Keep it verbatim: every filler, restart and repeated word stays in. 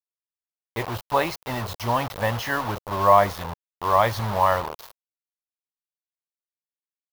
It was placed in its joint venture with Verizon, Verizon Wireless.